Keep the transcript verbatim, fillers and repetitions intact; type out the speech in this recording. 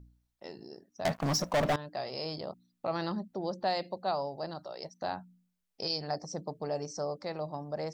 eh, ¿sabes cómo se cortan el cabello? Por lo menos estuvo esta época, o bueno, todavía está, en la que se popularizó que los hombres